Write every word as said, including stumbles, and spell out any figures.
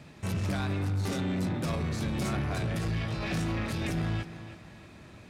Cats and dogs in the hay.